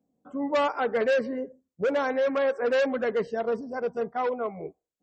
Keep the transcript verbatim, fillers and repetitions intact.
tuba a gare shi muna neman ya tsare mu daga sharrace-sharracen kawunanmu